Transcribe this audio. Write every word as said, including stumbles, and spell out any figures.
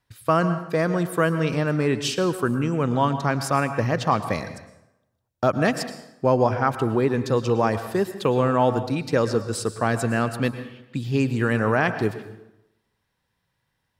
A fun, family-friendly animated show for new and longtime Sonic the Hedgehog fans. Up next, while we'll have to wait until July fifth to learn all the details of the surprise announcement, Behavior Interactive